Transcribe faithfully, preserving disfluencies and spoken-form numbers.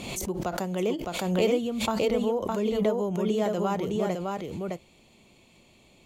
Facebook பக்கங்களில் பக்கங்கள் எதையும் பகிரவோ வெளியிடவோ முடியாதவாறு முடக்கு